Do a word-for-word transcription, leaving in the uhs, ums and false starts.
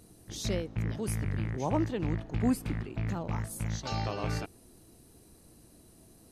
Šetnja. Pusti priču. U ovom trenutku pusti priču. Talasa. Talasa.